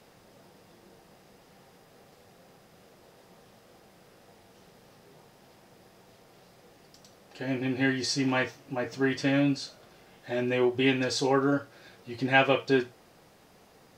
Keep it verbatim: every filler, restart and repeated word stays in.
Okay, and then here you see my my three tunes, and they will be in this order. You can have up to